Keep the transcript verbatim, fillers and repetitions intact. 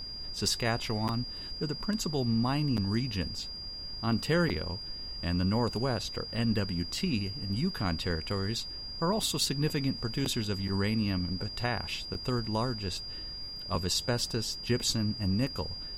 Saskatchewan, they're the principal mining regions. Ontario and the Northwest, or N W T, and Yukon territories are also significant producers of uranium and potash, the third largest of asbestos, gypsum, and nickel,